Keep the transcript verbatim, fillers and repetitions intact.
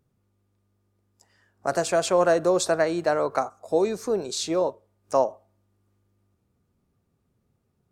私は将来どうしたらいいだろうか、こういうふうにしようと